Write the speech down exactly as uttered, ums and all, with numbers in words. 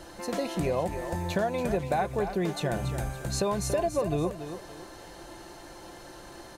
to the heel, turning the backward three turn. So instead of a loop,